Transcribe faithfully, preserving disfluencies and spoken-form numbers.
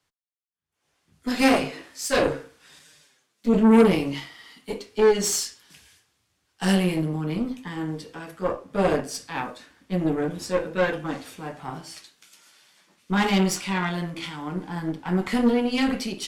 Okay, so, good morning. It is early in the morning and I've got birds out in the room, so a bird might fly past. My name is Carolyn Cowan and I'm a Kundalini Yoga teacher.